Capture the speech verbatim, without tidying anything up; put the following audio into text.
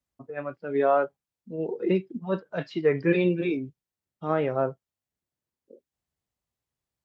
पे मतलब यार वो एक बहुत अच्छी जगह ग्रीनरी हाँ यार।